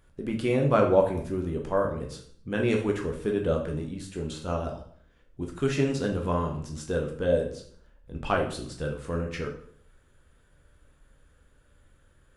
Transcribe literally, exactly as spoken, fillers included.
They began by walking through the apartments, many of which were fitted up in the Eastern style, with cushions and divans instead of beds, and pipes instead of furniture.